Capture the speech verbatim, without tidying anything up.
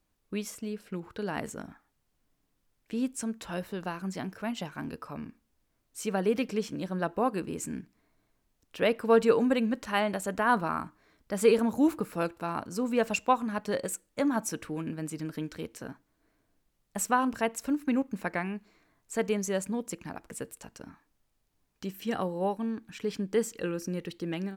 Weasley fluchte leise. Wie zum Teufel waren sie an Granger herangekommen? Sie war lediglich in ihrem Labor gewesen. Draco wollte ihr unbedingt mitteilen, dass er da war, dass er ihrem Ruf gefolgt war, so wie er versprochen hatte, es immer zu tun, wenn sie den Ring drehte. Es waren bereits fünf Minuten vergangen, seitdem sie das Notsignal abgesetzt hatte. Die vier Auroren schlichen desillusioniert durch die Menge